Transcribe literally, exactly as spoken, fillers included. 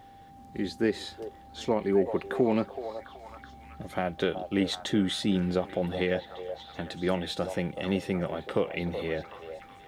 is this slightly awkward corner. I've had at least two scenes up on here, and to be honest I think anything that I put in here